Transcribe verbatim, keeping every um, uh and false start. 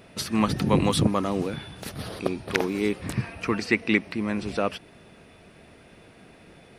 मस्त मौसम बना हुआ है। तो ये छोटी सी क्लिप थी, मैंने सोचा आप